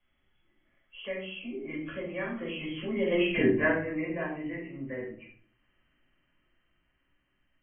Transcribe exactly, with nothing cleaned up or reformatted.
Celle-ci est très bien que ces fouilles risquent d'amener l'arrivée d'une belge.